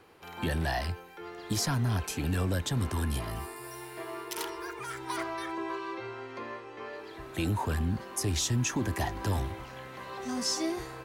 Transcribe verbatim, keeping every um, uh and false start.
原来，一刹那停留了这么多年。灵魂最深处的感动。老师，